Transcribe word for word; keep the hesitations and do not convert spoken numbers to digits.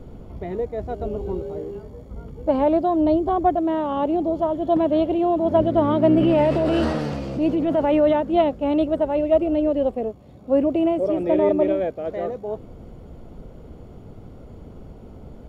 पहले कैसा चंद्रकुंड था? पहले तो नहीं था, बट मैं आ रही हूँ दो साल से तो मैं देख रही हूँ, दो साल से तो हाँ गंदगी है थोड़ी, बीच बीच में सफाई हो जाती है, कहने की सफाई हो जाती है, नहीं होती तो फिर वही रूटीन है इस चीज़ का नॉर्मल रहता है।